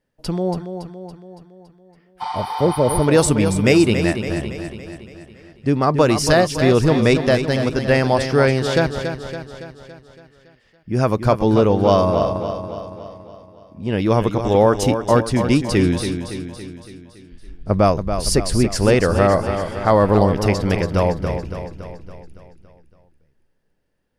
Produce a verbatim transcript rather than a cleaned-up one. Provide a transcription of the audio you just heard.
Uh, first of all, somebody else will be mating that thing. Dude, my buddy Satchfield, he'll mate that thing with a damn Australian Shepherd. You have a couple little, uh, you know, you'll have a couple of R two D twos about six weeks later, however long it takes to make a dog baby.